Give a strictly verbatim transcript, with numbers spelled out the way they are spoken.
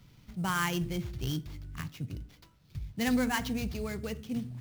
by the state attribute. The number of attributes you work with can